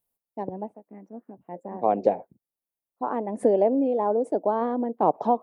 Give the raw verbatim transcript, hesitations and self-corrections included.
กราบนมัสการเจ้าค่ะพระอาจารย์ พรจ้ะพออ่านหนังสือเล่มนี้แล้วรู้สึกว่ามันตอบข้อ